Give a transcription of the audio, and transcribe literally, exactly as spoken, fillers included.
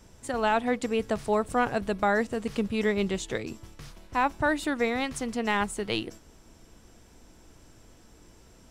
This allowed her to be at the forefront of the birth of the computer industry. Have perseverance and tenacity.